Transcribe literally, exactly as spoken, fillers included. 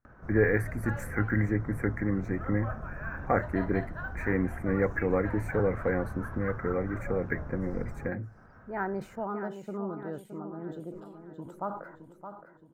Bir de eskisi sökülecek mi sökülmeyecek mi? Parkeyi direkt şeyin üstüne yapıyorlar, geçiyorlar. Fayansın üstüne yapıyorlar, geçiyorlar. Beklemiyorlar hiç yani. Yani şu anda yani şunu mu diyorsun? Öncelik mutfak, mutfak.